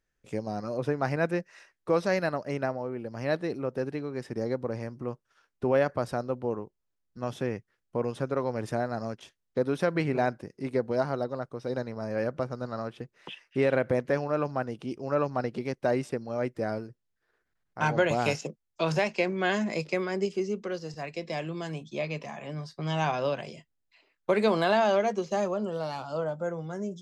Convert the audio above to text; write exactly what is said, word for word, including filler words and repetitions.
qué mano. O sea, imagínate cosas inano- inamovibles. Imagínate lo tétrico que sería que, por ejemplo, tú vayas pasando por, no sé, por un centro comercial en la noche. Que tú seas vigilante y que puedas hablar con las cosas inanimadas y vayas pasando en la noche y de repente es uno de los maniquí, uno de los maniquí que está ahí se mueva y te hable. A Ah, pero es que, compás. se- o sea, es que es más, es que es más difícil procesar que te hable un maniquí a que te hable, no sé, una lavadora ya. Porque una lavadora, tú sabes, bueno, la lavadora, pero un maniquí